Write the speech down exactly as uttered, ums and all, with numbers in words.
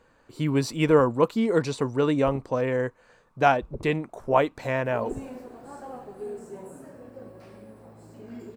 he was either a rookie or just a really young player that didn't quite pan out.